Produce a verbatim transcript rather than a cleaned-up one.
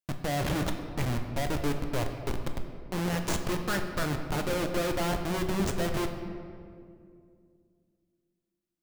embedded, embedded justice. And that's different from other robot movies that have